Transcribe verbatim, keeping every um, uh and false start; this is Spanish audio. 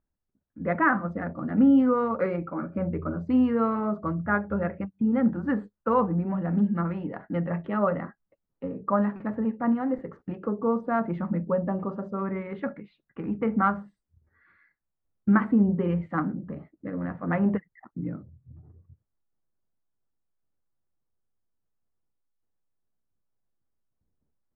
de acá, o sea, con amigos, eh, con gente conocidos, contactos de Argentina, entonces todos vivimos la misma vida, mientras que ahora, eh, con las clases de español les explico cosas y ellos me cuentan cosas sobre ellos que, que viste, es más, más interesante, de alguna forma, hay intercambio.